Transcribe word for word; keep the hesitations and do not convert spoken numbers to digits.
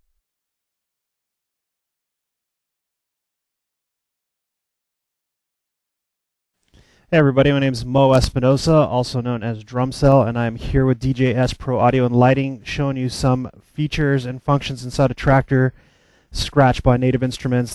Hey everybody, my name is Mo Espinosa, also known as Drumcell, and I'm here with D J S Pro Audio and Lighting, showing you some features and functions inside of Traktor, scratched by Native Instruments